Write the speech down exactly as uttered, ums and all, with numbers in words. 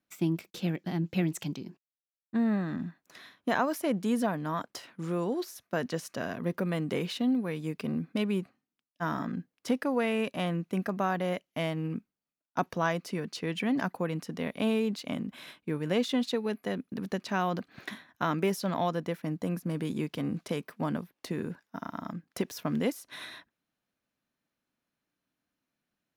think care, um, parents can do? Mm. Yeah, I would say these are not rules, but just a recommendation where you can maybe um, take away and think about it and apply to your children according to their age and your relationship with the with the child. Um, based on all the different things, maybe you can take one of two um, tips from this.